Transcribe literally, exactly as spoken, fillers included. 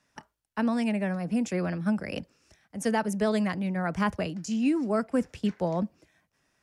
I'm only going to go to my pantry when I'm hungry. And so that was building that new neural pathway. Do you work with people